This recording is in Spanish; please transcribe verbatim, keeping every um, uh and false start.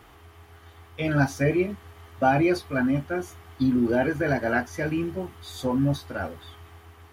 En la serie, varios planetas y lugares de la galaxia Limbo son mostrados.